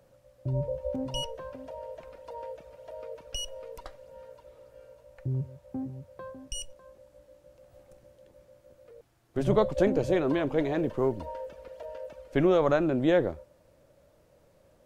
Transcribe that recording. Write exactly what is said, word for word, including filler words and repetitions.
Hvis du godt kunne tænke dig at se noget mere omkring handyproben, find ud af, hvordan den virker,